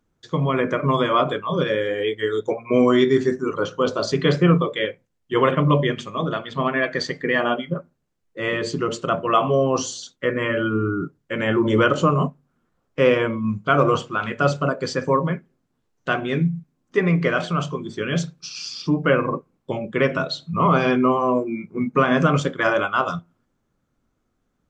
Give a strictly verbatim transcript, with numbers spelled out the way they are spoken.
Es como el eterno debate, ¿no? De, y que con muy difícil respuesta. Sí que es cierto que yo, por ejemplo, pienso, ¿no? De la misma manera que se crea la vida, eh, si lo extrapolamos en el, en el universo, ¿no? Eh, claro, los planetas para que se formen también tienen que darse unas condiciones súper concretas, ¿no? Eh, no, un planeta no se crea de la nada.